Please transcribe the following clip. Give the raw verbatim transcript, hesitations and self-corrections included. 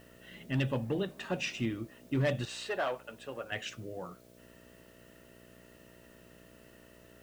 And if a bullet touched you, you had to sit out until the next war.